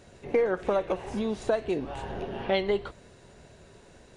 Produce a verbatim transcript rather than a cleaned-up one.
here for like a few seconds, and they